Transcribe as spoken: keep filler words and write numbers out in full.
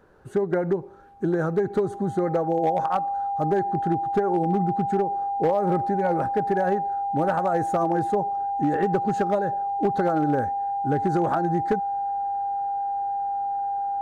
soo gaadho ilaa haday toos ku soo dhaabo wax cad haday ku tiri kutay oo mugdi ku jiro oo aad rabtid inaad wax ka tiraahid madaxda ay saamayso iyo cid ku shaqale u tagaan ilaa laakiin waxaan idin